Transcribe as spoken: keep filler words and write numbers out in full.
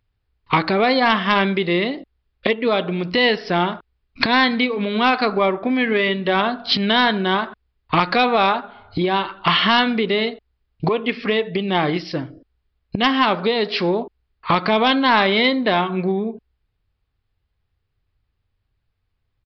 akaba yahambire Edward Mutesa kandi omu mwaka gwa rukumi rwenda kinaana akaba yahambire Godfrey Binaisa. Nahabwekyo akaba nayenda ngu